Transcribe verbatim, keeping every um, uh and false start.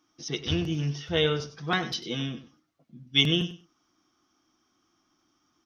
The Indian Trails branch in Vinny.